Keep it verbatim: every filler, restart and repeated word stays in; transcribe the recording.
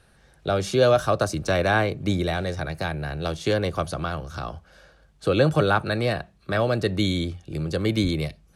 เราเชื่อว่าเขาตัดสินใจได้ดีแล้วในสถานการณ์นั้นเราเชื่อในความสามารถของเขาส่วนเรื่องผลลัพธ์นั้นเนี่ยแม้ว่ามันจะดีหรือมันจะไม่ดีเนี่ย